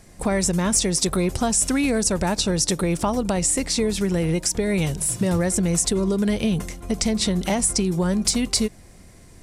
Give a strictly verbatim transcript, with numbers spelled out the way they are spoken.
Requires a master's degree plus three years or bachelor's degree followed by six years related experience. Mail resumes to Illumina Incorporated. Attention S D one two two.